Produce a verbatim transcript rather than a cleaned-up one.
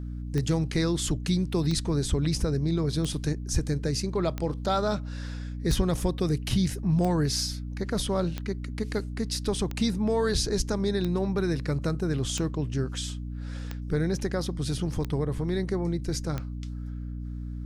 de John Cale, su quinto disco de solista de mil novecientos setenta y cinco. La portada es una foto de Keith Morris. Qué casual, qué, qué, qué, qué chistoso. Keith Morris es también el nombre del cantante de los Circle Jerks, pero en este caso pues es un fotógrafo. Miren qué bonita está.